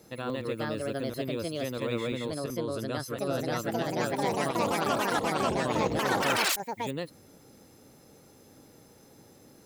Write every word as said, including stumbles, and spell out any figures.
Algorithm is the continuous generation of symbols and numbers.